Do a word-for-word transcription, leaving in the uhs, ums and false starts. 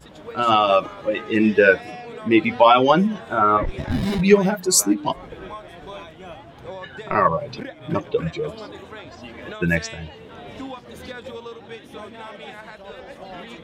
uh, and uh, maybe buy one. Uh, maybe you'll have to sleep on it. All right, enough dumb jokes. The next time.